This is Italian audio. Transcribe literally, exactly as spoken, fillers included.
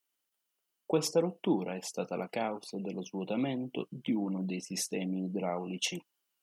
Questa rottura è stata la causa dello svuotamento di uno dei sistemi idraulici.